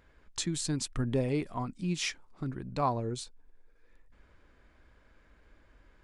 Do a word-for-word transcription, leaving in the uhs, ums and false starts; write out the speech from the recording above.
two cents per day on each one hundred dollars.